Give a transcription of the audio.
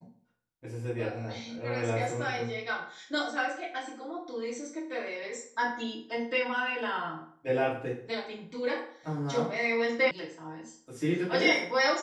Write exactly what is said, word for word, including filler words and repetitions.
Ese sería como Ay, pero el es que hasta ahí asunto. llegamos. No, sabes que así como tú dices que te debes a ti el tema de la, Del arte. de la pintura, yo me Ajá. debo el tema, ¿sabes? ¿Sí, tú Oye, crees? voy a